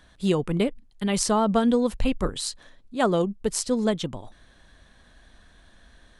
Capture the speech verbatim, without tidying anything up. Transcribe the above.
He opened it, and I saw a bundle of papers, yellowed but still legible.